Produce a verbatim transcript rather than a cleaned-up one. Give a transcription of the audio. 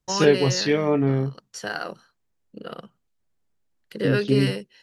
se Ole, ecuaciona. no, chao. No. Creo que, Imagínate.